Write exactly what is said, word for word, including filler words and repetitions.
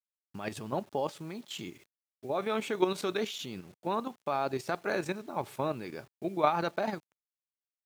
mas eu não posso mentir. O avião chegou no seu destino. Quando o padre se apresenta na alfândega, o guarda pergunta: